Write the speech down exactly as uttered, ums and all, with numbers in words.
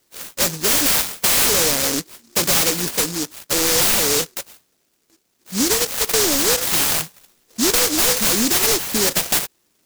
if you're not following the God that you say you love, you don't have to live how. You don't live how. You don't see what the